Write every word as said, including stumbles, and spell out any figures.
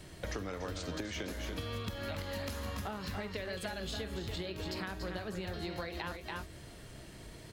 Medical institution. Uh, right there, that's Adam Schiff with Jake Tapper. That was the interview right after.